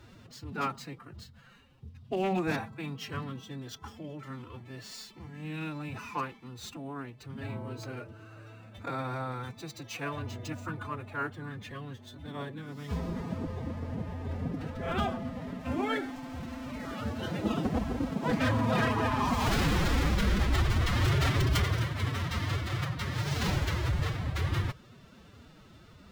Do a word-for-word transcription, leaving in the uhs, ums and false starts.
some dark secrets. All of that being challenged in this cauldron of this really heightened story, to me, was a uh, just a challenge, a different kind of character, and a challenge that I'd never been.